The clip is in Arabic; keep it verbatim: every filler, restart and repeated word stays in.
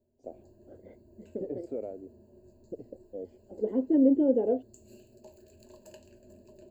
صح. ايه السرعة دي؟ ماشي. اصل حاسه ان انت ما تعرفش